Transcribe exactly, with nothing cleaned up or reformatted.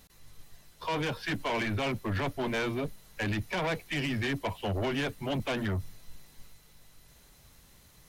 Traversée par les Alpes japonaises, elle est caractérisée par son relief montagneux.